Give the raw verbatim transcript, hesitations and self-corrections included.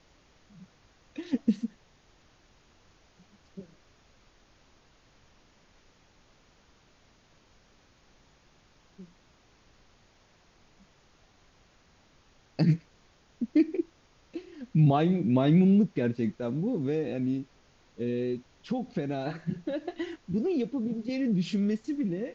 May, maymunluk gerçekten bu ve hani e, çok fena. Bunun yapabileceğini düşünmesi bile